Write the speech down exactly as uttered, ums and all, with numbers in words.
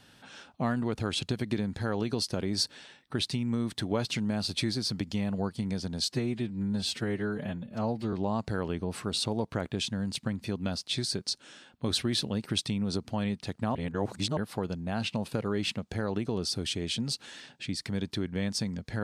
Armed with her certificate in paralegal studies, Christine moved to Western Massachusetts and began working as an estate administrator and elder law paralegal for a solo practitioner in Springfield, Massachusetts. Most recently, Christine was appointed technology advisor for the National Federation of Paralegal Associations. She's committed to advancing the paralegal